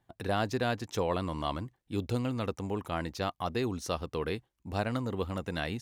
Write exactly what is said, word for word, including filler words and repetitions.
രാജരാജ ചോളൻ ഒന്നാമൻ യുദ്ധങ്ങൾ നടത്തുമ്പോൾ കാണിച്ച അതേ ഉത്സാഹത്തോടെ ഭരണനിർവഹണത്തിനായി